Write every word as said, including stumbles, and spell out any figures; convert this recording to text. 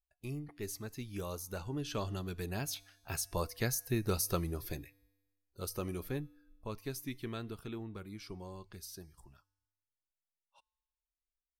این قسمت یازدهم شاهنامه به نثر از پادکست داستامینوفنه. داستامینوفن پادکستی که من داخل اون برای شما قصه میخونم.